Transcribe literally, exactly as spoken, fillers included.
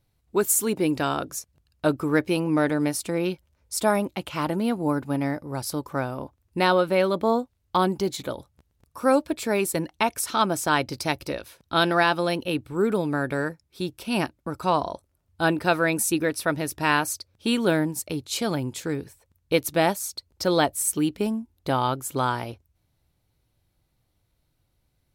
With Sleeping Dogs, a gripping murder mystery starring Academy Award winner Russell Crowe. Now available on digital. Crowe portrays an ex-homicide detective unraveling a brutal murder he can't recall. Uncovering secrets from his past, he learns a chilling truth. It's best to let sleeping dogs lie.